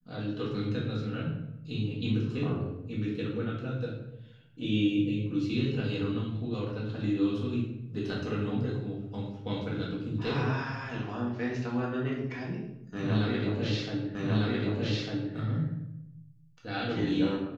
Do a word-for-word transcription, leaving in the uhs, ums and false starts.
al torneo internacional, eh, invirtieron, Ajá. invirtieron buena plata y, e inclusive trajeron a un jugador tan calidoso y de tanto renombre como Juan, Juan Fernando Quintero Ah, el Juanfer está jugando en el Cali, en el en la América. América de Ush, Cali, en la en la América. América de Ush, Cali. Ajá. Claro, qué y, loco.